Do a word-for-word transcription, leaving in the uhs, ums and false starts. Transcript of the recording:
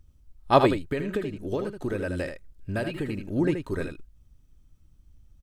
அவை பெண்களின் ஓலக்குரல் அல்ல, நரிகளின் ஊளைக்குரல்.